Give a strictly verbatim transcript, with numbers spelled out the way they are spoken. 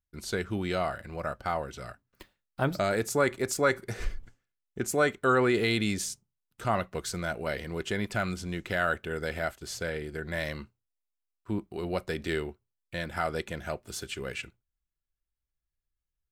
and say who we are and what our powers are. I'm. Uh, it's like it's like it's like early eighties comic books in that way, in which anytime there's a new character, they have to say their name, who, what they do, and how they can help the situation.